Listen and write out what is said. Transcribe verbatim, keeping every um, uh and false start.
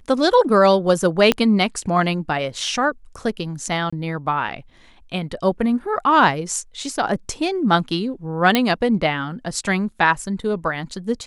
The little girl was awakened next morning by a sharp clicking sound nearby, and opening her eyes, she saw a tin monkey running up and down a string fastened to a branch of the